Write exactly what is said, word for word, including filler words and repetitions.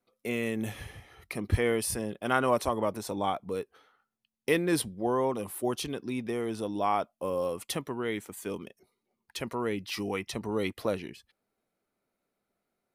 in comparison, and I know I talk about this a lot, but in this world, unfortunately, there is a lot of temporary fulfillment, temporary joy, temporary pleasures.